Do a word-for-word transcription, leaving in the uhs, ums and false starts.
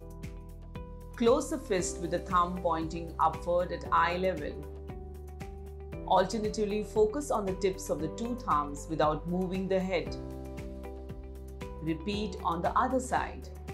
Close the fist with the thumb pointing upward at eye level. Alternatively, focus on the tips of the two thumbs without moving the head. Repeat on the other side.